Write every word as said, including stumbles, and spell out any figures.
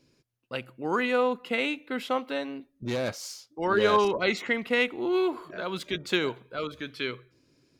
like Oreo cake or something. Yes. Oreo yes. ice cream cake. Ooh, that was good too. That was good too.